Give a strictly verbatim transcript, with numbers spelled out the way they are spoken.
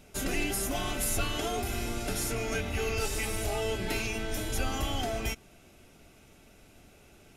So if you're looking for me, don't